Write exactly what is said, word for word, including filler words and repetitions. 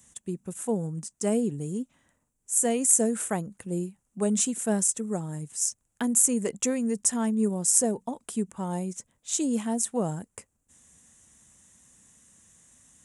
to be performed daily, say so frankly when she first arrives, and see that during the time you are so occupied, she has work.